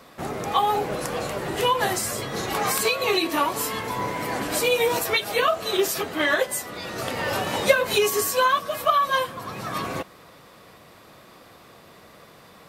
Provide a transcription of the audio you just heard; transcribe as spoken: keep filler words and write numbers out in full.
Oh, jongens, zien jullie dat? Zien jullie wat er met Jokie is gebeurd? Jokie is in slaap gevallen.